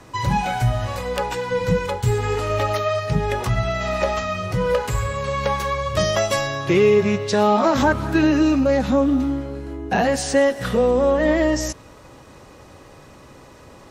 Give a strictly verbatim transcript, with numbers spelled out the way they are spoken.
तेरी चाहत में हम ऐसे खोए